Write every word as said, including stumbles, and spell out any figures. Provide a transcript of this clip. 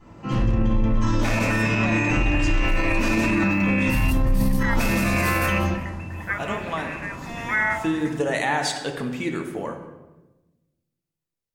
I don't want food that I asked a computer for.